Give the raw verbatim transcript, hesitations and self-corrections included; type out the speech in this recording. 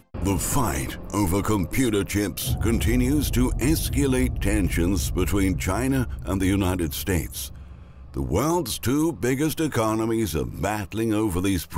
The fight over computer chips continues to escalate tensions between China and the United States. The world's two biggest economies are battling over these